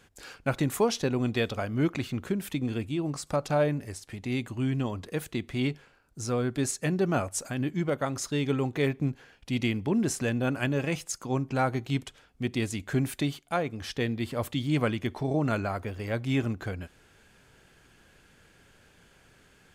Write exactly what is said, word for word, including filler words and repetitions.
Nach den Vorstellungen der drei möglichen künftigen Regierungsparteien S P D, Grüne und F D P soll bis Ende März eine Übergangsregelung gelten, die den Bundesländern eine Rechtsgrundlage gibt, mit der sie künftig eigenständig auf die jeweilige Corona-Lage reagieren können.